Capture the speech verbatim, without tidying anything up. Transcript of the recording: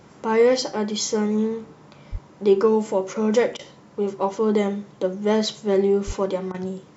buyers are discerning. They go for projects with offer them the best value for their money